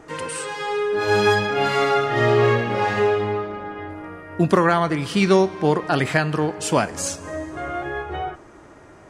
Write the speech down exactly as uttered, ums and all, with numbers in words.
Un programa dirigido por Alejandro Suárez.